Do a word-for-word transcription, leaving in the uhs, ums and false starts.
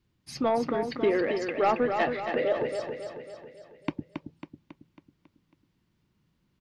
Small group theorist Robert F. Bales.